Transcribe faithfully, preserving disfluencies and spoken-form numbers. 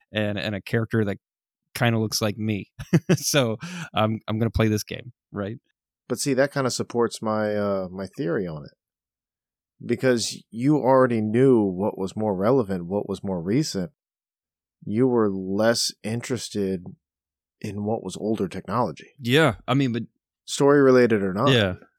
and, and a character that kind of looks like me. So um, I'm going to play this game, right? But see, that kind of supports my uh, my theory on it. Because you already knew what was more relevant, what was more recent. You were less interested in what was older technology. Yeah, I mean, but... story related or not. Yeah,